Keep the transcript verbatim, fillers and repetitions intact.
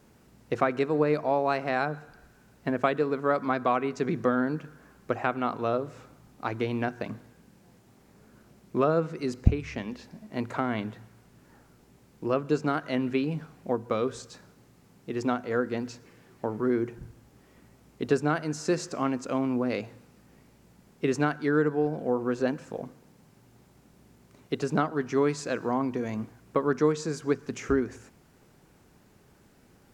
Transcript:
If I give away all I have, and if I deliver up my body to be burned, but have not love, I gain nothing. Love is patient and kind. Love does not envy or boast. It is not arrogant or rude. It does not insist on its own way. It is not irritable or resentful. It does not rejoice at wrongdoing, but rejoices with the truth.